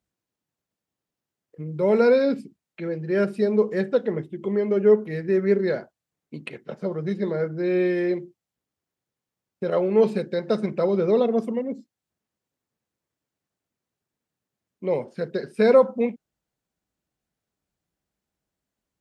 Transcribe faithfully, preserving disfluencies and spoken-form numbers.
en dólares, que vendría siendo esta que me estoy comiendo yo, que es de birria y que está sabrosísima, es de, será unos setenta centavos de dólar más o menos. No, cero punto